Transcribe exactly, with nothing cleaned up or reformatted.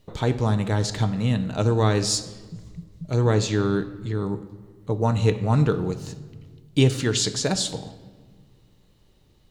pipeline of guys coming in. Otherwise, otherwise you're you're a one-hit wonder with if you're successful.